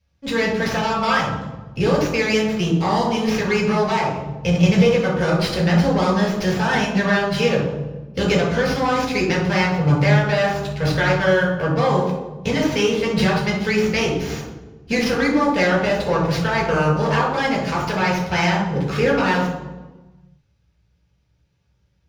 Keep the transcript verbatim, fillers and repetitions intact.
one hundred percent online. You'll experience the all-new Cerebral Way, an innovative approach to mental wellness designed around you. You'll get a personalized treatment plan from a therapist, prescriber, or both in a safe and judgment-free space. Your cerebral therapist or prescriber will outline a customized plan with clear milestones